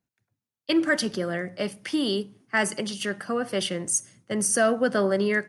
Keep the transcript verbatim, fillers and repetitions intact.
In particular, if "P" has integer coefficients, then so will the linear